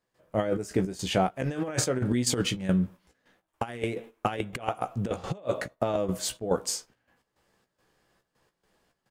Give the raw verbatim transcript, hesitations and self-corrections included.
all right, let's give this a shot. And then when I started researching him, I I got the hook of sports.